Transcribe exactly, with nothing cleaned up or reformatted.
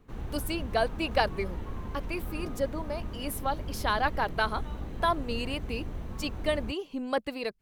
ਤੁਸੀਂ ਗ਼ਲਤੀ ਕਰਦੇ ਹੋ ਅਤੇ ਫਿਰ ਜਦੋਂ ਮੈਂ ਇਸ ਵੱਲ ਇਸ਼ਾਰਾ ਕਰਦਾ ਹਾਂ ਤਾਂ ਮੇਰੇ 'ਤੇ ਚੀਕਣ ਦੀ ਹਿੰਮਤ ਵੀ ਰੱਖੋ।